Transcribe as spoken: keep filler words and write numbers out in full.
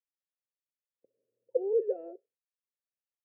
Oh ja.